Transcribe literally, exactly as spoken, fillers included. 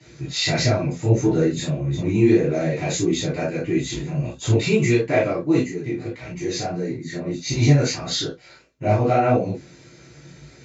想象丰富的一种音乐来阐述一下大家对这种从听觉带到味觉这个感觉上的一种新鲜的尝试。然后当然我们